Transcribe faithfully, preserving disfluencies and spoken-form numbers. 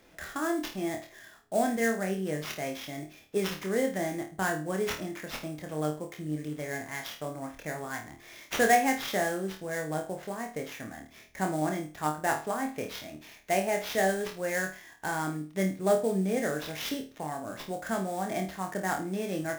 content on their radio station is driven by what is interesting to the local community there in Asheville, North Carolina. So they have shows where local fly fishermen come on and talk about fly fishing. They have shows where um, the local knitters or sheep farmers will come on and talk about knitting or